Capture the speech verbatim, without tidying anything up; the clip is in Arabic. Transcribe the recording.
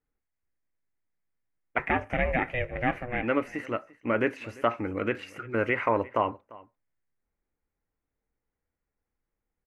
اكلت رنجة اكيد مليون في المية. انما فسيخ لا، ما قدرتش استحمل، ما قدرتش استحمل الريحه ولا الطعم.